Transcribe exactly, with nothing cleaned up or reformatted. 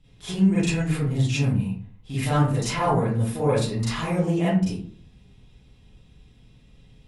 King returned from his journey. He found the tower in the forest entirely empty.